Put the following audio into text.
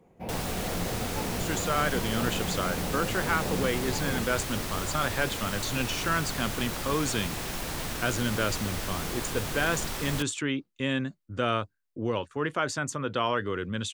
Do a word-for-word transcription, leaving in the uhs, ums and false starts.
Side or the ownership side. Berkshire Hathaway isn't an investment fund. It's not a hedge fund. It's an insurance company posing as an investment fund. It's the best industry in the world. forty-five cents on the dollar go to administration.